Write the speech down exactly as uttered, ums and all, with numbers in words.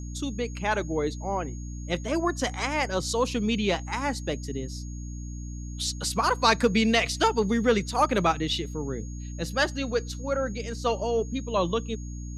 two big categories on it. If they were to add a social media aspect to this, Spotify could be next up if we're really talking about this shit for real. Especially with Twitter getting so old, people are looking